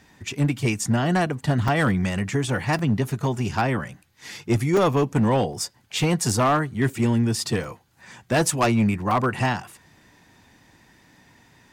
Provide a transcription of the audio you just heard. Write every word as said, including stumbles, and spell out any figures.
Which indicates nine out of ten hiring managers are having difficulty hiring. If you have open roles, chances are you're feeling this too. That's why you need Robert Half.